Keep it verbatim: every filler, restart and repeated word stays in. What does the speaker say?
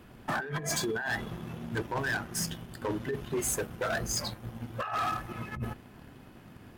"Unless lie?" the boy asked, completely surprised.